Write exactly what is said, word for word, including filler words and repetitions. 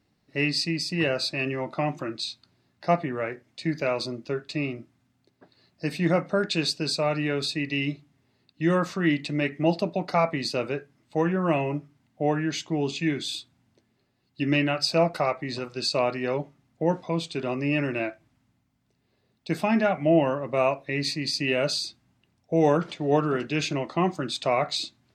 A C C S Annual Conference, copyright two thousand thirteen. If you have purchased this audio C D, you are free to make multiple copies of it for your own or your school's use. You may not sell copies of this audio or post it on the Internet. To find out more about A C C S or to order additional conference talks,